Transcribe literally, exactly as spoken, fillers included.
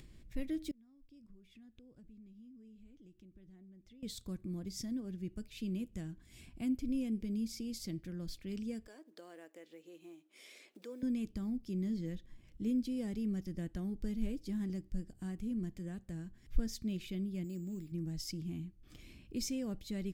Federal चुनाव की घोषणा तो अभी नहीं हुई है, लेकिन प्रधानमंत्री स्कॉट मॉरिसन और विपक्षी नेता एंथनी अल्बनीज़ी सेंट्रल ऑस्ट्रेलिया का दौरा कर रहे हैं। दोनों नेताओं की नज़र लिंजियारी मतदाताओं पर है, जहां लगभग आधे मतदाता फर्स्ट नेशन यानी मूल निवासी हैं। इसे औपचारिक